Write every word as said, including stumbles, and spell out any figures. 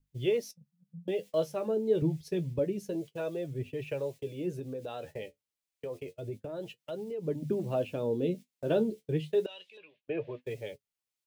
ये स- में असामान्य रूप से बड़ी संख्या में विशेषणों के लिए जिम्मेदार हैं, क्योंकि अधिकांश अन्य बंटू भाषाओं में रंग रिश्तेदार के रूप में होते हैं।